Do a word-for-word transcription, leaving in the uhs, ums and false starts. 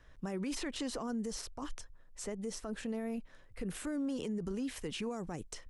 "My researches on this spot," said this functionary, "confirm me in the belief that you are right.